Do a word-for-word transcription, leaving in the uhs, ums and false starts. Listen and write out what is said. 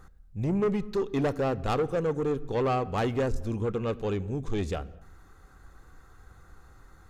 নিম্নবিত্ত এলাকা দ্বারকানগরের কলা বায়োগ্যাস দুর্ঘটনার পরে মুখ হয়ে যান।